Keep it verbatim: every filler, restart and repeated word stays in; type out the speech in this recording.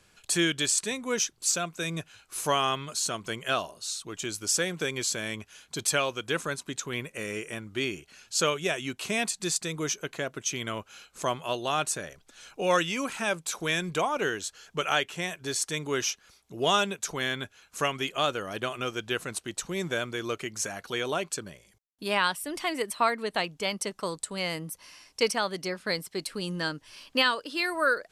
To distinguish something from something else, which is the same thing as saying to tell the difference between A and B. So, yeah, you can't distinguish a cappuccino from a latte. Or you have twin daughters, but I can't distinguish one twin from the other. I don't know the difference between them. They look exactly alike to me. Yeah, sometimes it's hard with identical twins to tell the difference between them. Now, here we're